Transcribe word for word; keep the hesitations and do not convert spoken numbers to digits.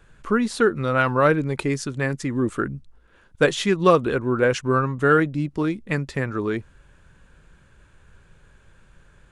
Pretty certain that I am right in the case of Nancy Rufford, that she had loved Edward Ashburnham very deeply and tenderly.